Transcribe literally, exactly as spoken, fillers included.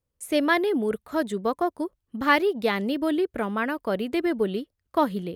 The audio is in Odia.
ସେମାନେ ମୂର୍ଖ ଯୁବକକୁ ଭାରି ଜ୍ଞାନୀ ବୋଲି ପ୍ରମାଣ କରିଦେବେ ବୋଲି କହିଲେ ।